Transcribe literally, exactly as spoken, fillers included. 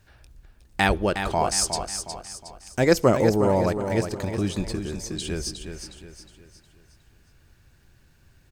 At what At cost? What cost? I guess my I guess overall, like, overall, I guess the conclusion like, to this is just, just, just